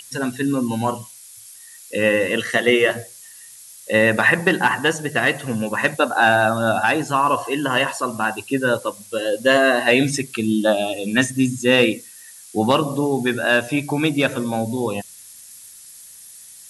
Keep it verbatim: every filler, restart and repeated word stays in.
مثلا فيلم الممر، آه، الخلية. آه، بحب الأحداث بتاعتهم، وبحب أبقى عايز أعرف إيه اللي هيحصل بعد كده. طب ده هيمسك ال- الناس دي إزاي؟ وبرضه بيبقى في كوميديا في الموضوع يعني.